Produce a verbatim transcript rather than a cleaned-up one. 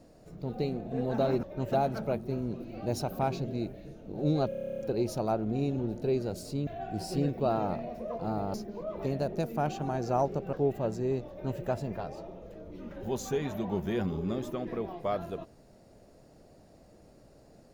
Então tem modalidades para quem nessa faixa de um a três salário mínimo, de três a cinco, de cinco a, a tem até faixa mais alta para fazer não ficar sem casa. Vocês do governo não estão preocupados